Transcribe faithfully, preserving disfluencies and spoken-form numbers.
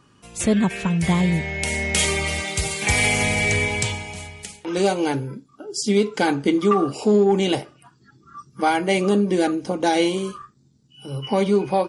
เชิญรับฟังได้เรื่องอันชีวิตการเป็นอยู่คู่นี่แหละว่าได้เงินเดือนเท่าใดเออพออยู่พอ